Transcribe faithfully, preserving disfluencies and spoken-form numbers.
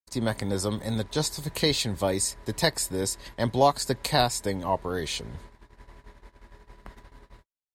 safety mechanism in the justification vice detects this and blocks the casting operation.